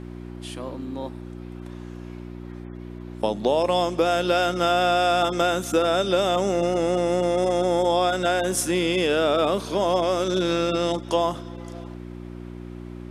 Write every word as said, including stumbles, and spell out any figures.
إن شاء الله. وضرب لنا مثلا ونسي خلقه